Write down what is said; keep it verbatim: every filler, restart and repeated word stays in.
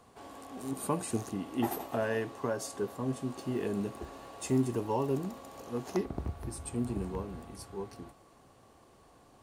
function key. If I press the function key and change the volume, okay, it's changing the volume, it's working.